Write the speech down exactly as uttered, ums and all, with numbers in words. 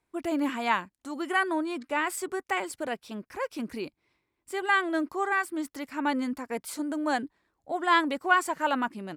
फोथायनो हाया दुगैग्रा न'नि गासिबो टाइल्सफोरा खेंख्रा खेंख्रि! जेब्ला आं नोंखौ राजमिस्ट्रि खामानिनि थाखाय थिसनदोंमोन, अब्ला आं बेखौ आसा खालामाखैमोन!